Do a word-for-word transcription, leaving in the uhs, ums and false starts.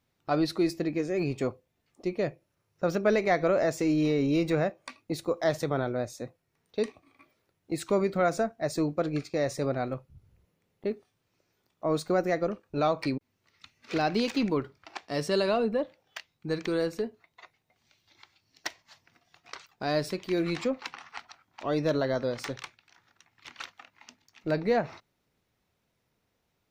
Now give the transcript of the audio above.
अब इसको इस तरीके से खींचो, ठीक है। सबसे पहले क्या करो, ऐसे ये ये जो है इसको ऐसे बना लो, ऐसे, ठीक। इसको भी थोड़ा सा ऐसे ऊपर खींच के ऐसे बना लो, ठीक। और उसके बाद क्या करो, लाओ कीबोर्ड, ला दिए कीबोर्ड, ऐसे लगाओ इधर इधर की वजह से, ऐसे की ओर खींचो और इधर लगा दो, ऐसे लग गया।